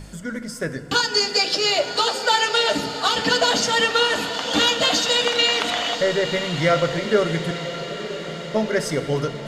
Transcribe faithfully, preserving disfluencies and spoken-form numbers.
Özgürlük istedi. Kandil'deki dostlarımız, arkadaşlarımız, kardeşlerimiz. H D P'nin Diyarbakır İl Örgütü kongresi yapıldı.